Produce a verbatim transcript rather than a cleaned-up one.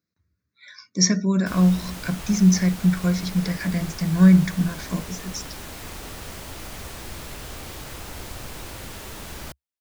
Deshalb wurde auch ab diesem Zeitpunkt häufig mit der Kadenz der neuen Tonart fortgesetzt.